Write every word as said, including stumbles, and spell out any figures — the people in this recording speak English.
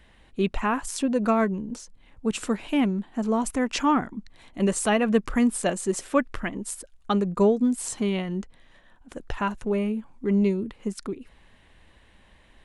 He passed through the gardens, which for him had lost their charm, and the sight of the princess's footprints on the golden sand of the pathway renewed his grief.